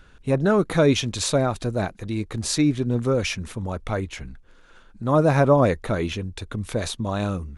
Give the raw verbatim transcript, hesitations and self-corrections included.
He had no occasion to say after that that he had conceived an aversion for my patron. Neither had I occasion to confess my own.